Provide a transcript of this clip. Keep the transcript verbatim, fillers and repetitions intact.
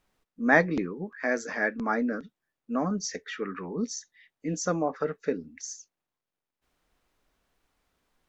Maglio has had minor, non-sexual roles in some of her films.